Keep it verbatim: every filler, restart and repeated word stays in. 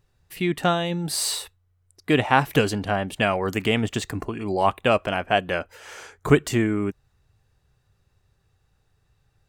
a few times, a good half dozen times now, where the game is just completely locked up and I've had to quit to